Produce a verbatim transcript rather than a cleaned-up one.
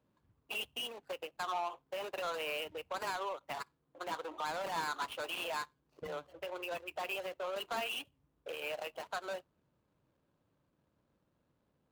y finge que estamos dentro de, de CONADU, o sea, una abrumadora mayoría de docentes universitarios de todo el país, eh, rechazando